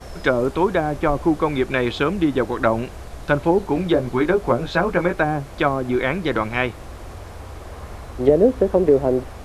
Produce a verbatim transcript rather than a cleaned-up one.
hỗ trợ tối đa cho khu công nghiệp này sớm đi vào hoạt động. Thành phố cũng dành quỹ đất khoảng sáu trăm héc ta cho dự án giai đoạn hai. Nhà nước sẽ không điều hành